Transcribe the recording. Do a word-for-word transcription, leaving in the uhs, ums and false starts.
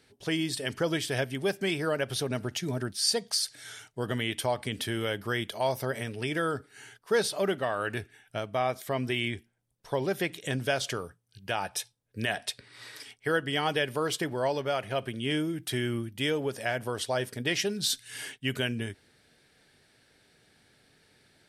Pleased and privileged to have you with me here on episode number two hundred six. We're going to be talking to a great author and leader, Chris Odegaard, about from the prolific investor dot net. Here at Beyond Adversity, we're all about helping you to deal with adverse life conditions. You can